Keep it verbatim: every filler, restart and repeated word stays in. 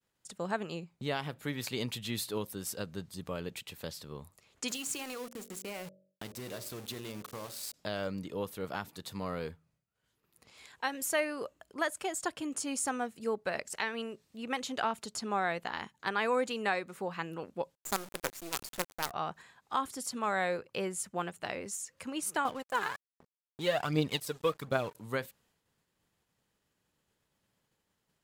Festival, haven't you? Yeah, I have previously introduced authors at the Dubai Literature Festival. Did you see any authors this year? I did. I saw Gillian Cross, um, the author of After Tomorrow. Um, so let's get stuck into some of your books. I mean, you mentioned After Tomorrow there, and I already know beforehand what some of the books you want to talk about are. After Tomorrow is one of those. Can we start with that? Yeah, I mean, it's a book about ref-